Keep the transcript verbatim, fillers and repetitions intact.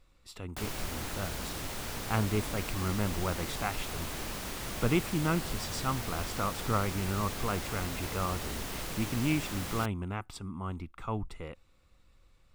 Don't get to them first, and if they can remember where they stashed them. But if you notice a sunflower starts growing in an odd place around your garden, you can usually blame an absent-minded cold tit.